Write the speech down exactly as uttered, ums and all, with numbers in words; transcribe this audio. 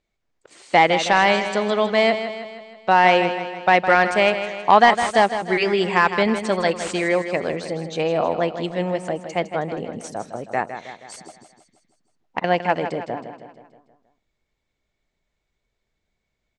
fetishized a little bit by by Bronte. All that stuff really happens to like serial killers in jail, like even with like Ted Bundy and stuff like that. I like how they did that.